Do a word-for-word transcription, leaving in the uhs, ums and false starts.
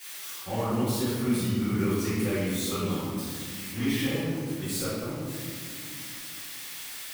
En lancèrent plausibles leurs écailles sonnantes, les chênes, les sapins,